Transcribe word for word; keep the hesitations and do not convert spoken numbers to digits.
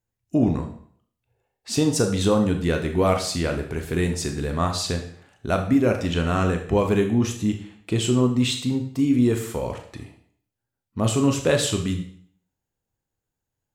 uno. Senza bisogno di adeguarsi alle preferenze delle masse, la birra artigianale può avere gusti che sono distintivi e forti, ma sono spesso bi-